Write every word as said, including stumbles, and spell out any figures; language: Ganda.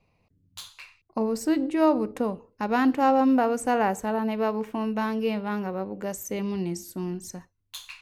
Obusujju obuto abantu abamu babusalaasala ne babufumba ng'enva nga babugasseemu n'essunsa.